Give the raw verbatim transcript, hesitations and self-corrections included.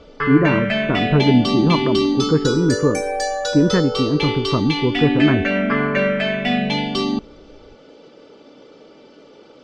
chỉ đạo tạm thời đình chỉ hoạt động của cơ sở Mỹ Phượng, kiểm tra điều kiện an toàn thực phẩm của cơ sở này.